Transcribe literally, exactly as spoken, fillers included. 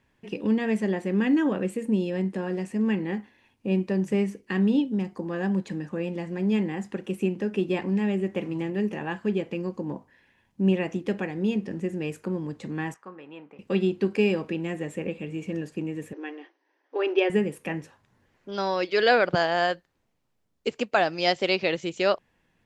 que una vez a la semana o a veces ni iba en toda la semana. Entonces, a mí me acomoda mucho mejor en las mañanas porque siento que ya una vez de terminando el trabajo ya tengo como mi ratito para mí, entonces me es como mucho más conveniente. Oye, ¿y tú qué opinas de hacer ejercicio en los fines de semana o en días de descanso? No, yo la verdad es que para mí hacer ejercicio